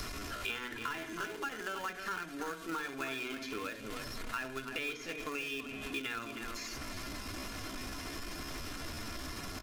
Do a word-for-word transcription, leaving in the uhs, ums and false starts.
And I, little by little, I kind of worked my way into it. I would basically, you know,